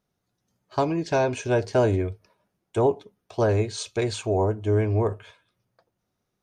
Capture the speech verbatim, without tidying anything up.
How many times should I tell you, don't play Spacewar during work?